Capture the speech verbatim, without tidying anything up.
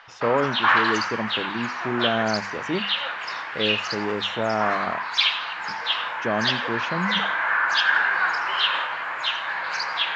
inclusive ya hicieron películas y así. Este y es uh, John Grisham.